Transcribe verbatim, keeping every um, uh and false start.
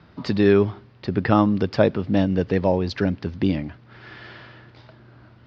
to do to become the type of men that they've always dreamt of being.